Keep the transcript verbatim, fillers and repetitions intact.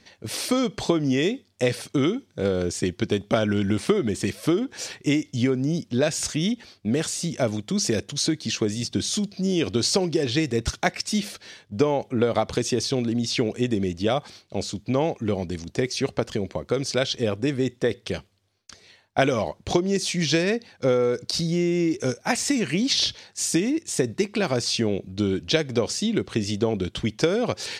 Feu premier, F E, euh, c'est peut-être pas le, le feu, mais c'est Feu, et Yoni Lasri. Merci à vous tous et à tous ceux qui choisissent de soutenir, de s'engager, d'être actifs dans leur appréciation de l'émission et des médias en soutenant le Rendez-vous Tech sur patreon.com slash rdvtech. Alors, premier sujet euh, qui est euh, assez riche, c'est cette déclaration de Jack Dorsey, le président de Twitter,